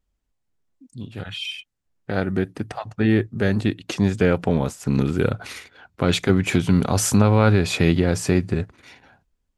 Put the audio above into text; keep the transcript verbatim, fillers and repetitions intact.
Ya ş- şerbetli tatlıyı bence ikiniz de yapamazsınız ya. Başka bir çözüm aslında var ya şey gelseydi.